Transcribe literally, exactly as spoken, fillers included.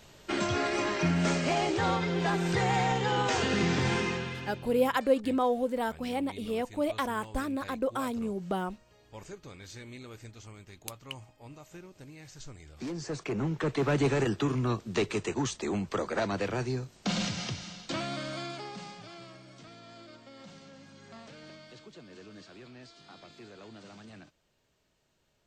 Kuria andu aingi mauhuthira kuheana iheo kuri arata na andu a nyumba. Por cierto, en ese mil novecientos noventa y cuatro, Onda Cero tenía este sonido. ¿Piensas que nunca te va a llegar el turno de que te guste un programa de radio? Escúchame de lunes a viernes a partir de la una de la mañana.